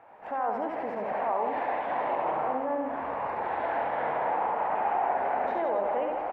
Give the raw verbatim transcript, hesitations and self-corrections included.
trousers because I'm cold, and then chill, I think.